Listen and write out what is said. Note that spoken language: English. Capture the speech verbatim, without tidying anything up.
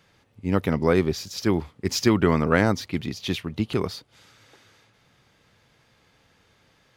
You're not going to believe this. It's still it's still doing the rounds, Gibbsy. It's just ridiculous.